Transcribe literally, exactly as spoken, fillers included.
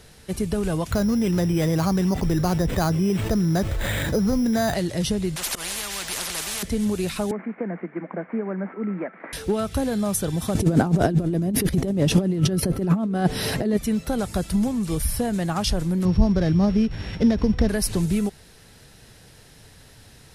الدولة وقانون المالية للعام المقبل بعد التعديل تمت ضمن الأجال الدستورية وبأغلبية مريحة وفي كنف الديمقراطية والمسؤولية. وقال الناصر مخاطبا أعضاء البرلمان في ختام أشغال الجلسة العامة التي انطلقت منذ الثامن عشر من نوفمبر الماضي: إنكم كرستم بم